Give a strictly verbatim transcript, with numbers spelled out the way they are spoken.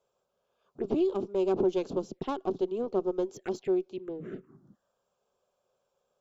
Reviewing of mega projects was part of the new government's austerity move.